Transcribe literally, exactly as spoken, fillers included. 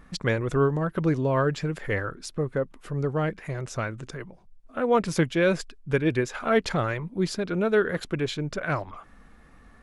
The man with a remarkably large head of hair spoke up from the right-hand side of the table. I want to suggest that it is high time we sent another expedition to Alma.